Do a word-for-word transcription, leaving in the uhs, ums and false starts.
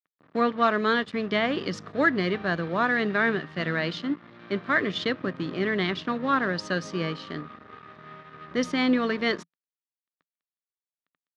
World Water Monitoring Day is coordinated by the Water Environment Federation in partnership with the International Water Association. This annual event